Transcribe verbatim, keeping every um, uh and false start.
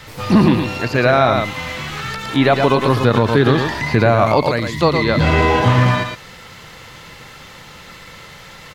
será, irá por otros derroteros, será otra historia.